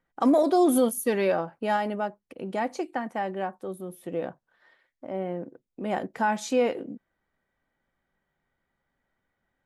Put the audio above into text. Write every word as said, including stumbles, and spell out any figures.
Ama o da uzun sürüyor. Yani bak gerçekten telgraf da uzun sürüyor. Ee, ya karşıya